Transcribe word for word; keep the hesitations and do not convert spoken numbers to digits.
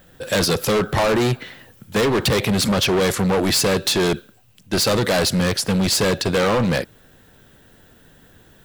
as a third party, they were taking as much away from what we said to this other guy's mix than we said to their own mix.